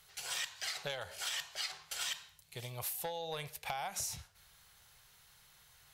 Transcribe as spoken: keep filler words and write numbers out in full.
There. Getting a full length pass.